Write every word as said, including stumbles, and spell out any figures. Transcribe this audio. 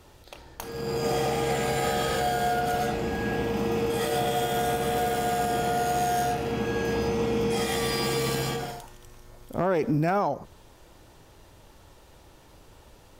All right, now